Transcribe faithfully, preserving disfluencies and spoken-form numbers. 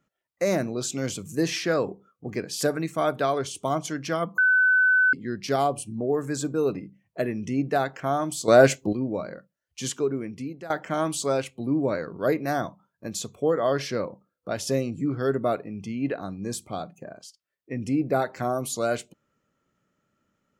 And listeners of this show will get a seventy-five dollars sponsored job. Get your jobs more visibility at Indeed.com slash Blue Wire. Just go to Indeed.com slash Blue Wire right now and support our show by saying you heard about Indeed on this podcast. Indeed.com slash